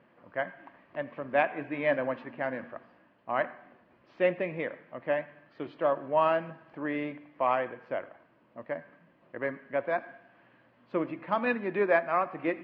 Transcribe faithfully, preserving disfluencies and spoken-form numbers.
Okay? And from that is the end. I want you to count in from. All right? Same thing here. Okay? So start one, three, five, et cetera. Okay? Everybody got that? So if you come in and you do that, and I don't have to get